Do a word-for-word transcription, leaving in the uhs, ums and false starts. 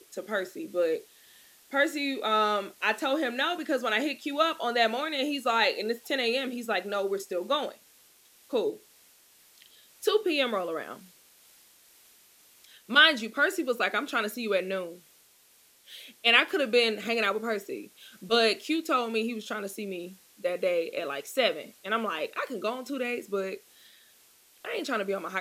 to Percy, but Percy, um, I told him no, because when I hit Q up on that morning, he's like, and it's ten a.m., he's like, no, we're still going. Cool. two p.m. roll around. Mind you, Percy was like, I'm trying to see you at noon. And I could have been hanging out with Percy, but Q told me he was trying to see me that day at like seven. And I'm like, I can go on two dates, but I ain't trying to be on my high